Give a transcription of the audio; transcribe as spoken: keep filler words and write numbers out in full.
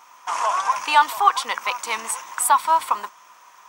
The unfortunate victims suffer from the